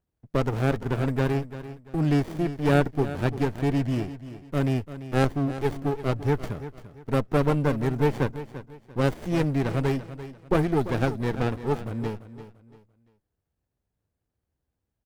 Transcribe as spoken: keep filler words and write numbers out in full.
पदभार ग्रहण गरे उनले सिपयार्डको भाग्य फेरिदिए अनि आफू यसको अध्यक्ष र प्रबन्ध निर्देशक वा सीएमडी रहँदै पहिलो जहाज निर्माण होस् भन्ने